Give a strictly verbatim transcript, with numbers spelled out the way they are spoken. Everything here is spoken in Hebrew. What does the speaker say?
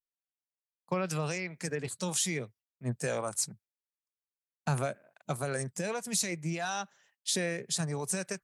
כל הדברים כדי לכתוב שיר, אני מתאר לעצמי. אבל, אבל אני מתאר לעצמי שהידיעה ש, שאני רוצה לתת